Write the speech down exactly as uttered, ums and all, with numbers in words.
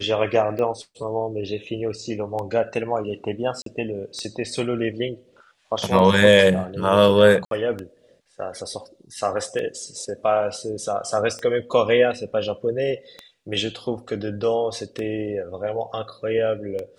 j'ai regardé en ce moment, mais j'ai fini aussi le manga tellement il était bien. C'était le, c'était Solo Leveling. Franchement, Ah je trouve que c'est ouais, un anime ah qui est ouais. incroyable. Ça, ça sort, ça restait, c'est pas, c'est- ça, ça reste quand même coréen, c'est pas japonais. Mais je trouve que dedans, c'était vraiment incroyable.